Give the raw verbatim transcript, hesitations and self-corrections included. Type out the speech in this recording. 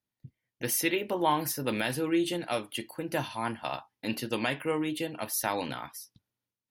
The city belongs to the mesoregion of Jequitinhonha and to the microregion of Salinas.